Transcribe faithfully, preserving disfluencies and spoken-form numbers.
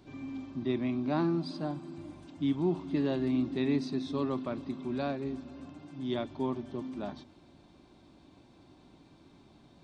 de venganza y búsqueda de intereses solo particulares y a corto plazo.